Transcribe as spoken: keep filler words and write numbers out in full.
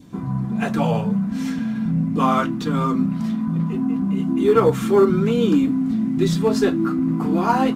at all. But, um, you know, for me, this was a quite